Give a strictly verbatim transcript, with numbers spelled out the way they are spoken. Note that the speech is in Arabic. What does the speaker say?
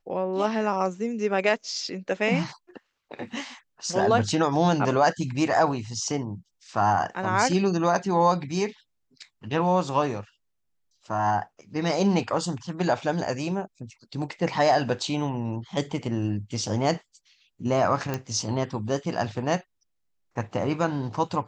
والله العظيم دي ما جاتش، انت فاهم. بس والله الباتشينو عموما أب- دلوقتي كبير قوي في السن، انا عارف. فتمثيله دلوقتي وهو كبير غير وهو صغير. فبما انك اصلا بتحب الافلام القديمه، فانت كنت ممكن تلحقي الباتشينو من حته التسعينات، اللي هي اواخر التسعينات وبدايه الالفينات. كانت تقريبا فتره